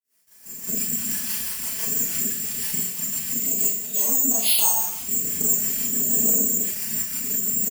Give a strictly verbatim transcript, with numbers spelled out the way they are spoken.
большая.